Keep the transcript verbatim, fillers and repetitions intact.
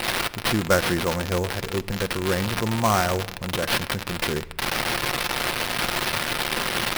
The two batteries on the hill had opened at a range of a mile on Jackson's infantry.